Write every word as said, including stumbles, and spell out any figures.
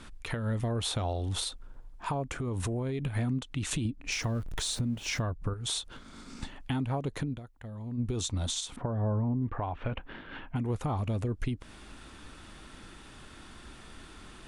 care of ourselves, how to avoid and defeat sharks and sharpers, and how to conduct our own business for our own profit and without other people.